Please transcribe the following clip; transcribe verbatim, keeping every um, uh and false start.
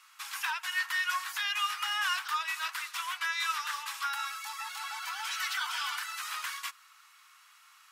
صبر دلم سر اومد آیناتی تو نیومد.